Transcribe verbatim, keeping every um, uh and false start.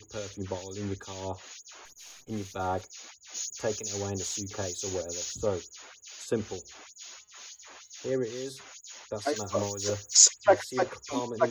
perfume bottle in your car, in your bag, taking it away in a suitcase or whatever. So simple. Here it is. That's an atomizer. You see the compartment